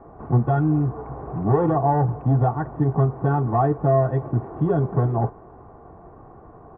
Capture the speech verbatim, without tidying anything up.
Und dann würde auch dieser Aktienkonzern weiter existieren können. Auch